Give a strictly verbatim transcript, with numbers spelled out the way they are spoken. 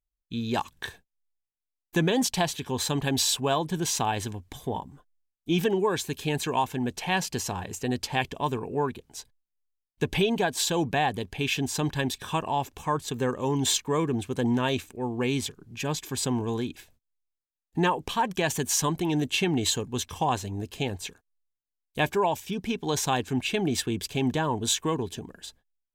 Yuck. The men's testicles sometimes swelled to the size of a plum. Even worse, the cancer often metastasized and attacked other organs. The pain got so bad that patients sometimes cut off parts of their own scrotums with a knife or razor just for some relief. Now, Pod guessed that something in the chimney soot was causing the cancer. After all, few people aside from chimney sweeps came down with scrotal tumors.